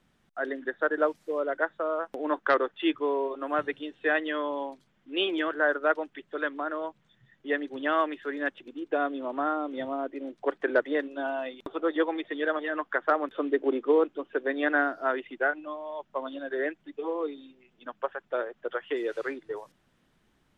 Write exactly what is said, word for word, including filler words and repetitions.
Al ingresar el auto a la casa, unos cabros chicos, no más de quince años, niños, la verdad, con pistola en mano, y a mi cuñado, a mi sobrina chiquitita, a mi mamá, mi mamá tiene un corte en la pierna, y nosotros, yo con mi señora mañana nos casamos, son de Curicó, entonces venían a, a visitarnos para mañana el evento y todo, y, y nos pasa esta, esta tragedia terrible, bueno.